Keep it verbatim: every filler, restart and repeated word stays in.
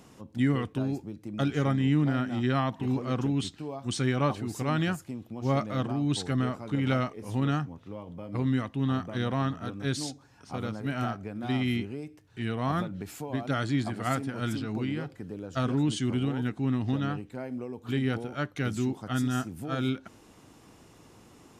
يعطوا الإيرانيون يعطوا الروس مسيرات في أوكرانيا، والروس كما قيل هنا هم يعطون إيران الإس ثلاثمائة لإيران لتعزيز دفاعاتها الجوية. الروس يريدون أن يكونوا هنا ليتأكدوا أن